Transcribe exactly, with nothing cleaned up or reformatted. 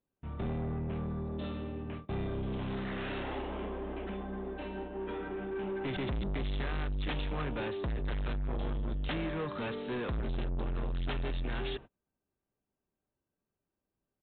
شب چشمای بسته تفکر بود گیر و خسته آرزه بالا صدش نشه